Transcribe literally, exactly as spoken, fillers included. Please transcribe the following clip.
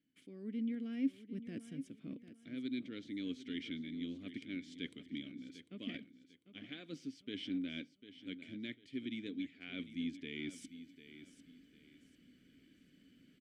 forward in your life with that sense of hope. I have an interesting illustration, and you'll have to kind of stick with me on this. Okay. But I have a suspicion that the connectivity that we have these days